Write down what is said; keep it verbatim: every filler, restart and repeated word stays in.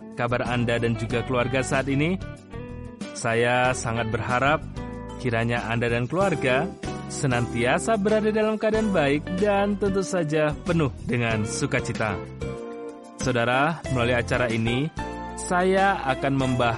kabar Anda dan juga keluarga saat ini? Saya sangat berharap kiranya Anda dan keluarga senantiasa berada dalam keadaan baik dan tentu saja penuh dengan sukacita. Saudara, melalui acara ini, saya akan membahas